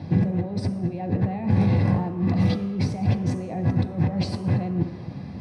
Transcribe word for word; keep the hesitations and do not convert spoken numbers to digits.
There was no way out of there. Um, a few seconds later, the door burst open.